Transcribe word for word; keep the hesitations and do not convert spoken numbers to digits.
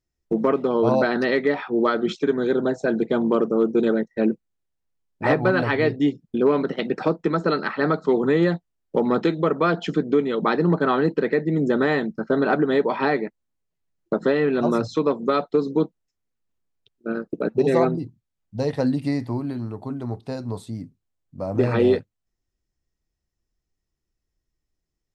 وبرضه هو اه بقى ناجح وبقى بيشتري من غير ما يسأل بكام، برضه هو الدنيا بقت حلوه. لا بحب انا بقول لك الحاجات ايه. دي اللي هو بتح- بتحط مثلا احلامك في اغنيه، واما تكبر بقى تشوف الدنيا. وبعدين هم كانوا عاملين التراكات دي من زمان، انت فاهم، من قبل ما يبقوا حاجه. ففاهم لما حصل. الصدف بقى بتظبط، تبقى ده يا الدنيا جامده. صاحبي، ده يخليك ايه تقول ان لكل مجتهد نصيب، دي بامانه حقيقه. يعني.